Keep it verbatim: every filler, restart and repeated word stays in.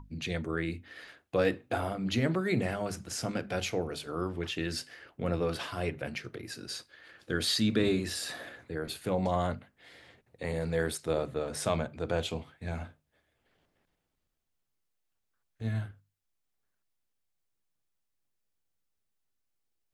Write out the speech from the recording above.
Jamboree. But um, Jamboree now is at the Summit Betchel Reserve, which is one of those high adventure bases. There's Sea Base, there's Philmont, and there's the the Summit, the Betchel. Yeah, yeah.